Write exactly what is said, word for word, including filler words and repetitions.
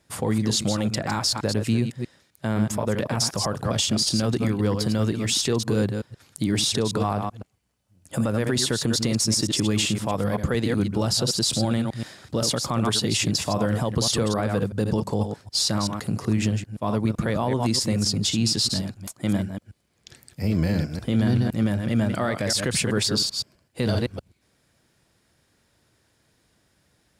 for you this morning to ask that of you. Um, Father, to ask the hard questions, to know that you're real, to know that you're still good, that you're still God. Above every circumstance and situation, Father, I pray that you would bless us this morning, bless our conversations, Father, and help us to arrive at a biblical, sound conclusion. Father, we pray all of these things in Jesus' name. Amen. Amen. Amen. Amen. Amen. All right, guys, scripture verses. Hit it.